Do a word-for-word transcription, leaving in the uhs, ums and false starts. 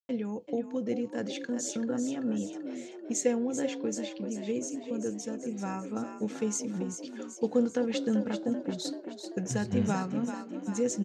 melhor ou poderia estar descansando a minha mente. Isso é uma das coisas que de vez em quando eu desativava o Facebook, ou quando eu estava estudando para concurso, eu desativava, dizia assim,